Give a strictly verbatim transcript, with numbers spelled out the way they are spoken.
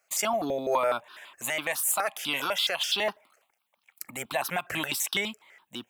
aux euh, investisseurs qui recherchaient des placements plus risqués, des